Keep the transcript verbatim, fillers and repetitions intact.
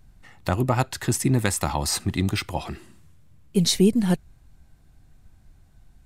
Darüber hat Christine Westerhaus mit ihm gesprochen. In Schweden hat